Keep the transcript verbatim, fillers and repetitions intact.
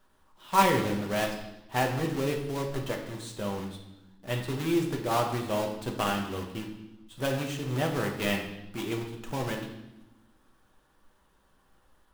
Higher than the rest had midway four projecting stones, and to these the god resolved to bind Loki, so that he should never again be able to torment